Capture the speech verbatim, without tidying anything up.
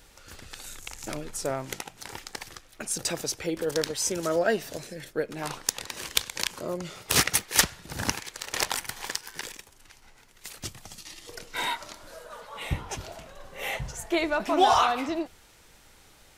No, it's um, it's the toughest paper I've ever seen in my life. Oh, there's written out. Um, just gave up on that one, didn't?